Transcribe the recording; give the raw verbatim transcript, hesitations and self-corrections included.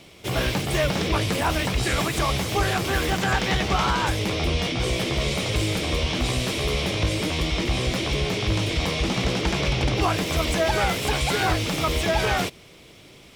Money comes in,